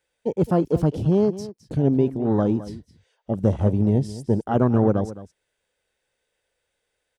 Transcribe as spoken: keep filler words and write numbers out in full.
If I if I can't kind of make light of the heaviness, then I don't know what else